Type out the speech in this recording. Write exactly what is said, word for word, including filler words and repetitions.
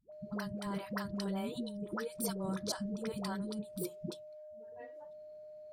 Cantare accanto a lei in Lucrezia Borgia di Gaetano Donizetti.